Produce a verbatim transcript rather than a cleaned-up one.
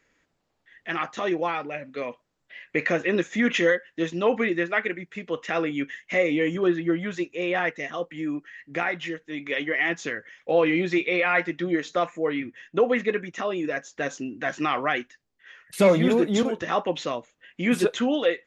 And I'll tell you why I'd let him go. Because in the future, there's nobody, there's not going to be people telling you, hey, you're you're using A I to help you guide your your answer. Oh, you're using A I to do your stuff for you. Nobody's going to be telling you that's that's that's not right. So he used you, the you, tool to help himself. He used so, the tool. It,